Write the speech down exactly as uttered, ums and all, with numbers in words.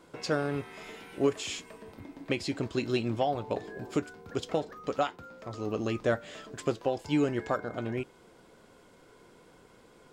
turn, which makes you completely invulnerable. Which, which both, but ah, I was a little bit late there. Which puts both you and your partner underneath.